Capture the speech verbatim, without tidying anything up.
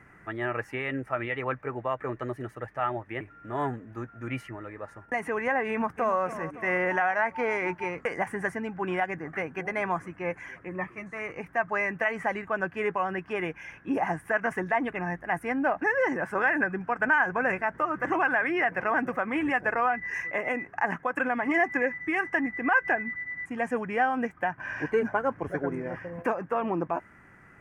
Mañana recién familiares igual preocupados preguntando si nosotros estábamos bien. No, du durísimo lo que pasó. La inseguridad la vivimos todos. Este, la verdad que, que la sensación de impunidad que, te, que tenemos y que la gente esta puede entrar y salir cuando quiere, por donde quiere y hacernos el daño que nos están haciendo. Desde los hogares no te importa nada. Vos lo dejás todo, te roban la vida, te roban tu familia, te roban en, en, a las cuatro de la mañana te despiertan y te matan. ¿Y la seguridad dónde está? ¿Ustedes pagan por seguridad? Todo, todo el mundo paga.